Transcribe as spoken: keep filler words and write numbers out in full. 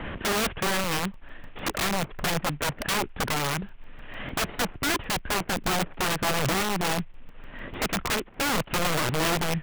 So after all, she almost pointed this out to God. If she spent her present lifestyle on a holiday, she could quite feel a care of later.